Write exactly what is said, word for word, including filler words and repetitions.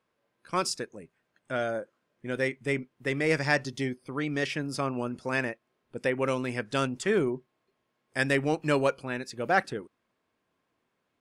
constantly. Uh, you know, they, they, they may have had to do three missions on one planet, but they would only have done two, and they won't know what planet to go back to.